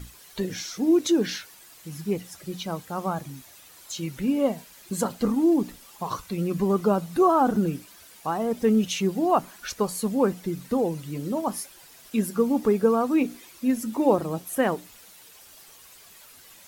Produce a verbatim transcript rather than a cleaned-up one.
«Ты шутишь?» — зверь вскричал коварный. «Тебе за труд? Ах ты неблагодарный! А это ничего, что свой ты долгий нос из глупой головы из горла цел!»